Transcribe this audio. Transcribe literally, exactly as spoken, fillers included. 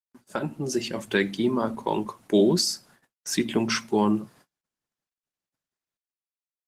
fanden sich auf der Gemarkung Boos Siedlungsspuren.